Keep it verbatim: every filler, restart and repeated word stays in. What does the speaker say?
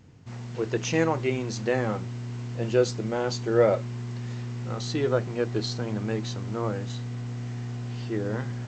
with the channel gains down and just the master up. I'll see if I can get this thing to make some noise here.